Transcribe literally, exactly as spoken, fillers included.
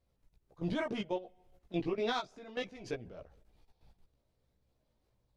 computer people, including us, didn't make things any better.